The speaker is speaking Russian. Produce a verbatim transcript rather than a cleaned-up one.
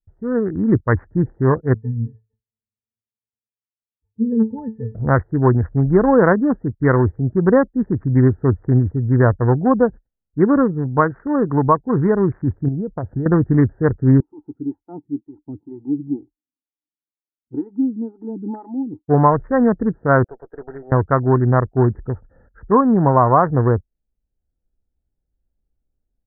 Все или почти все это есть. Стивен Косин, наш сегодняшний герой, родился первого сентября тысяча девятьсот семьдесят девятого года и вырос в большой и глубоко верующей семье последователей Церкви Иисуса Христа святых последних дней. Религиозные взгляды мормонов по умолчанию отрицают употребление алкоголя и наркотиков, что немаловажно в этом.